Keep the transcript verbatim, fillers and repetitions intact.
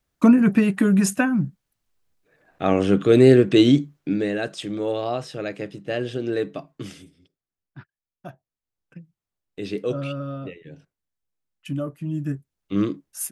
Connais le pays Kyrgyzstan? Alors, je connais le pays, mais là, tu m'auras sur la capitale, je ne l'ai pas. Et j'ai aucune Euh, idée d'ailleurs. Tu n'as aucune idée. Mmh.